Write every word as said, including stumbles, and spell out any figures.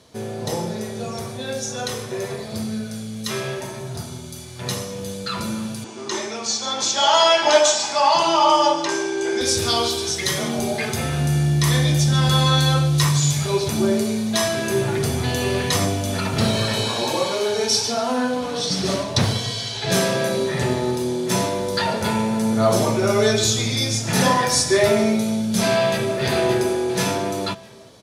Sunshine when she's gone, and this house just ain't a home. Anytime she goes away, I wonder this time when she's gone, and I wonder if she's gonna stay.